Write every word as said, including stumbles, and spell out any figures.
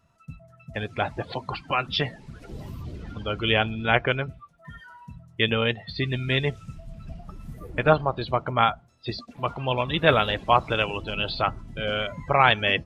Ja nyt lähtee Focus Punchi. On toi kyllä jännän näköinen. Ja noin, sinne meni. Ja tässä matissa vaikka mä, siis vaikka mulla on itelläni Battle Revolutionissa öö, Primate